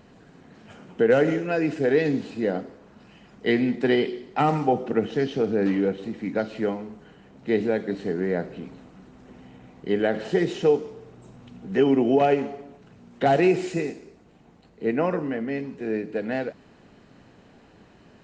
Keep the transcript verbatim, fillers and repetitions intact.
Pero hay una diferencia entre ambos procesos de diversificación, que es la que se ve aquí. El acceso de Uruguay carece enormemente de tener